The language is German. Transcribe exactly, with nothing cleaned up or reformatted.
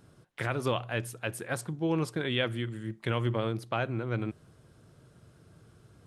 Gerade so als, als Erstgeborenes, Kind, ja, wie, wie, genau wie bei uns beiden, ne? Wenn dann